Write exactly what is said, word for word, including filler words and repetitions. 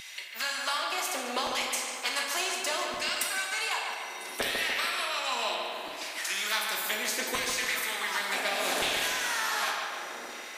The longest mullet in the Please Don't Go Through video. Whoa, whoa, whoa, whoa. Do you have to finish the question before we ring the bell?